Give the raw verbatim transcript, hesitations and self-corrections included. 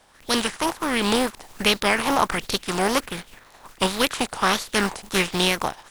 When the things were removed, they brought him a particular liquor, of which he caused them to give me a glass.